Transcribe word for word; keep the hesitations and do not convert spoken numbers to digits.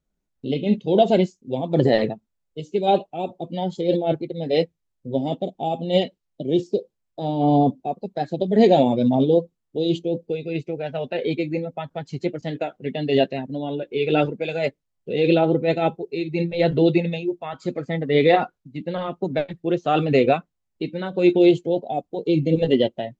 लेकिन थोड़ा सा रिस्क वहां बढ़ जाएगा। इसके बाद आप अपना शेयर मार्केट में गए, वहां पर आपने रिस्क, आपका पैसा तो बढ़ेगा वहां पे। मान लो कोई स्टॉक, कोई कोई स्टॉक ऐसा होता है एक एक दिन में पाँच पाँच छः छः परसेंट का रिटर्न दे जाते हैं। आपने मान लो एक लाख रुपए लगाए, तो एक लाख रुपए का आपको एक दिन में या दो दिन में ही वो पाँच छः परसेंट दे गया। जितना आपको बैंक पूरे साल में देगा, इतना कोई कोई स्टॉक आपको एक दिन में दे जाता है।